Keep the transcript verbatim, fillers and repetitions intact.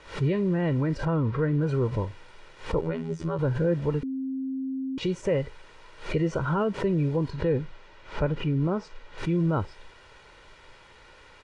The young man went home very miserable, but when his mother heard what it she said, "It is a hard thing you want to do, but if you must, you must."